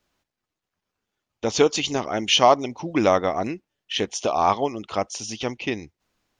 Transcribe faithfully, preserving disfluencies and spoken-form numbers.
Das hört sich nach einem Schaden im Kugellager an, schätzte Aaron und kratzte sich am Kinn.